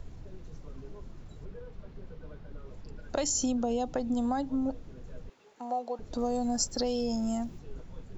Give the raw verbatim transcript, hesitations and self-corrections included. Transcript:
спасибо я поднимать могут твое настроение